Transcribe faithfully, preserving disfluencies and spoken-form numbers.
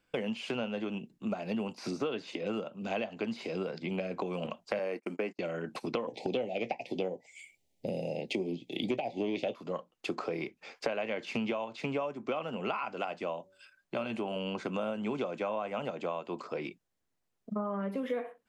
人吃呢，那就买那种紫色的茄子，买两根茄子应该够用了。再准备点土豆，土豆来个大土豆，呃，就一个大土豆一个小土豆就可以。再来点青椒，青椒就不要那种辣的辣椒，要那种什么牛角椒啊、羊角椒都可以。呃，就是